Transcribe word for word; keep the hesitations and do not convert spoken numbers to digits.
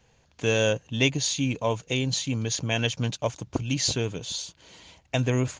the legacy of A N C mismanagement of the police service and the